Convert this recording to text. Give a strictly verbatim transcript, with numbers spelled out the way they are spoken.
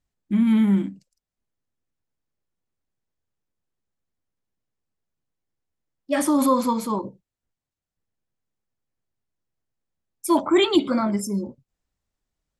うん。いや、そうそうそうそう。そう、クリニックなんですよ。